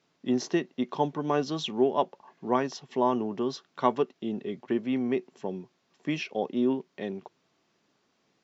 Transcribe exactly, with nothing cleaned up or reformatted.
instead it comprises rolled up rice flour noodles covered in a gravy made from fish or eel and